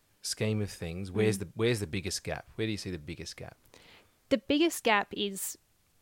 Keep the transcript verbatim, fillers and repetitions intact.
scheme of things, where's mm. the where's the biggest gap? Where do you see the biggest gap? The biggest gap is